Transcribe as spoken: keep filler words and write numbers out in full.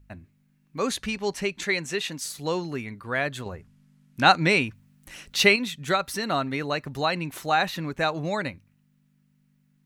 Most people take transition slowly and gradually. Not me. Change drops in on me like a blinding flash and without warning.